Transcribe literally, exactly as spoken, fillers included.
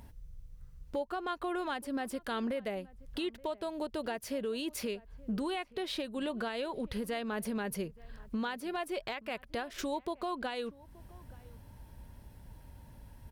পোকামাকড়ও মাঝে মাঝে কামড়ে দেয়, কীটপতঙ্গ তো গাছে রয়েইছে, দু একটা সেগুলো গায়েও উঠে যায় মাঝে মাঝে, মাঝে মাঝে এক একটা শুঁয়োপোকাও গায়ে উঠে।